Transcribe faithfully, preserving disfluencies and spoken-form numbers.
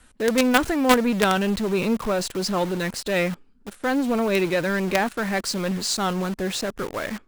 There being nothing more to be done until the inquest was held the next day, the friends went away together, and Gaffer Hexam and his son went their separate way.